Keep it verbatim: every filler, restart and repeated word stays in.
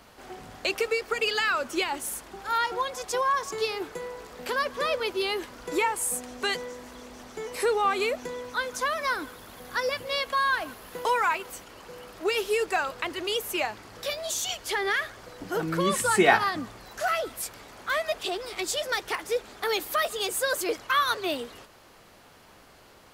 It can be pretty loud, yes. I wanted to ask you, can I play with you? Yes, but who are you? I'm Tona. I live nearby. All right. We're Hugo and Amicia. Can you shoot, Tona? Of Amicia. Course I can. Great. I'm the king and she's my captain and we're fighting in Sorcerer's army.